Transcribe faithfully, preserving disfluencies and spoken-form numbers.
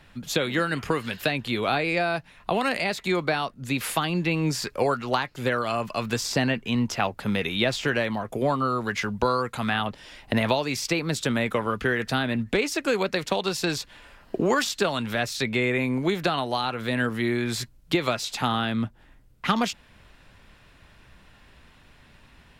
So you're an improvement. Thank you. I uh, I want to ask you about the findings or lack thereof of the Senate Intel Committee. Yesterday, Mark Warner, Richard Burr come out, and they have all these statements to make over a period of time. And basically what they've told us is, we're still investigating. We've done a lot of interviews. Give us time. How much